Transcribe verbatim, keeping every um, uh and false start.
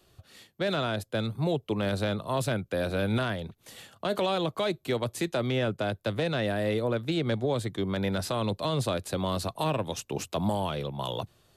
venäläisten muuttuneeseen asenteeseen näin. Aika lailla kaikki ovat sitä mieltä, että Venäjä ei ole viime vuosikymmeninä saanut ansaitsemaansa arvostusta maailmalla.